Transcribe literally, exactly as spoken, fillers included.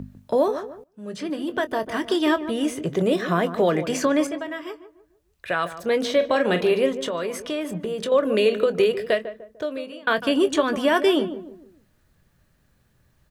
ओह, मुझे नहीं पता था कि यह पीस इतने हाई क्वालिटी सोने से बना है। क्राफ्ट्समैनशिप और मटेरियल चॉइस के इस बेजोड़ मेल को देखकर तो मेरी आंखें ही चौंधिया गईं।